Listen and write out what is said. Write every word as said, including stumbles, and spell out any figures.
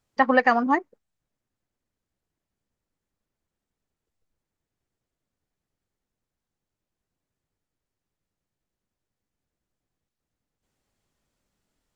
এটা হলে কেমন হয়?